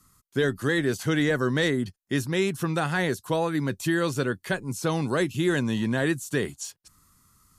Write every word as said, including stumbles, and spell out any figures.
Their greatest hoodie ever made is made from the highest quality materials that are cut and sewn right here in the United States.